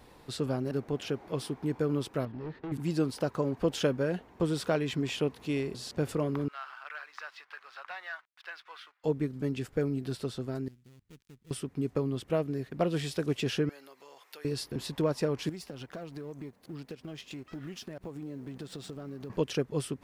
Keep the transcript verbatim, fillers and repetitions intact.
dostosowane do potrzeb osób niepełnosprawnych. Widząc taką potrzebę, pozyskaliśmy środki z PFRON-u na realizację tego zadania. W ten sposób obiekt będzie w pełni dostosowany do potrzeb osób niepełnosprawnych. Bardzo się z tego cieszymy, no bo to jest sytuacja oczywista, że każdy obiekt użyteczności publicznej powinien być dostosowany do potrzeb osób